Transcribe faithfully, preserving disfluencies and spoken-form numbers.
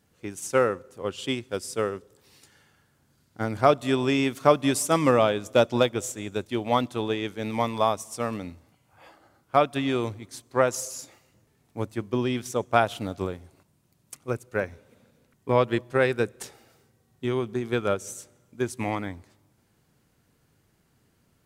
he served or she has served. And how do you leave, how do you summarize that legacy that you want to leave in one last sermon? How do you express what you believe so passionately? Let's pray. Lord, we pray that you will be with us this morning.